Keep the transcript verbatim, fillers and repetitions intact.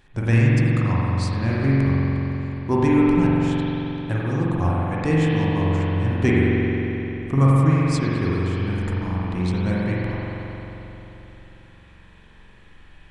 The veins and cones in every bone will be replenished and will acquire additional motion and vigor from a free circulation of the commodities of every part.